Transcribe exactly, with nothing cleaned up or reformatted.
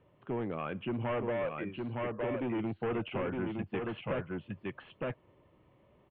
going on. Jim Harbaugh is Jim Harbaugh going to be leaving for the Chargers. It's the Chargers. It's expected.